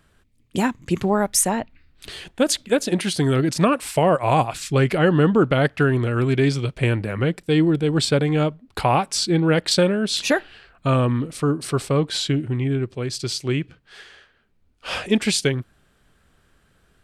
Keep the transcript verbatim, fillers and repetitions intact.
yeah, people were upset. That's that's interesting though. It's not far off. Like I remember back during the early days of the pandemic, they were they were setting up cots in rec centers. Sure. Um, for for folks who, who needed a place to sleep. Interesting.